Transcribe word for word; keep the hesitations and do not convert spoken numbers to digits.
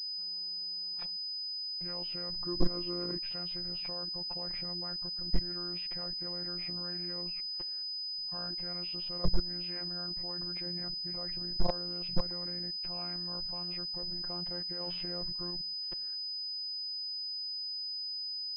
The L C F Group has an extensive historical collection of microcomputers, calculators, and radios. Our intent is to set up a museum here in Floyd, Virginia. If you'd like to be part of this by donating time or funds or equipment, contact the L C F Group.